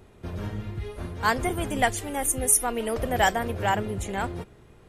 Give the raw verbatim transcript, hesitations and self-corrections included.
అంతర్వేది లక్ష్మీనరసింహస్వామి నూతన రథాన్ని ప్రారంభించిన